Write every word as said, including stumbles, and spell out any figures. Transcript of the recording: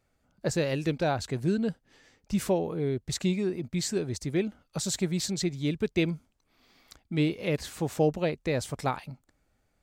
altså alle dem, der skal vidne, de får øh, beskikket en bisidder, hvis de vil, og så skal vi sådan set hjælpe dem med at få forberedt deres forklaring.